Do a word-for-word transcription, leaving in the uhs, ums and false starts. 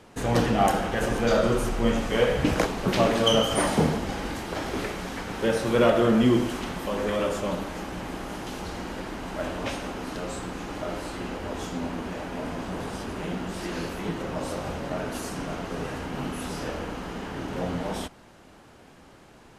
São ordinários. Peço aos vereadores se põem de pé para fazer a oração. Peço ao vereador Nilton fazer a oração. Pai nosso, que estás santificado seja o vosso nome, venha a nós o nosso reino, seja feita a nossa vontade, assim na terra como no céu. O pão nosso